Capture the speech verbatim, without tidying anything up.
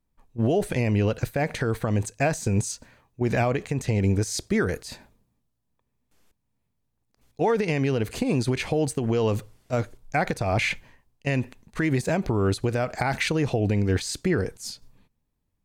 Wolf amulet affect her from its essence without it containing the spirit? Or the amulet of kings, which holds the will of uh, Akatosh and previous emperors without actually holding their spirits?